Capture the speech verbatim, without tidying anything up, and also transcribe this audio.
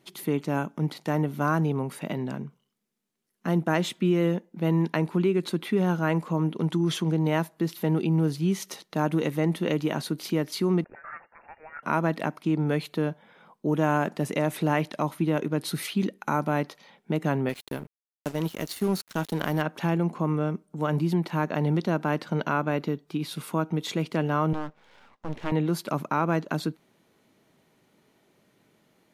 Lichtfilter und deine Wahrnehmung verändern. Ein Beispiel, wenn ein Kollege zur Tür hereinkommt und du schon genervt bist, wenn du ihn nur siehst, da du eventuell die Assoziation mit Arbeit abgeben möchte oder dass er vielleicht auch wieder über zu viel Arbeit meckern möchte. Wenn ich als Führungskraft in eine Abteilung komme, wo an diesem Tag eine Mitarbeiterin arbeitet, die ich sofort mit schlechter Laune und keine Lust auf Arbeit assoziiere,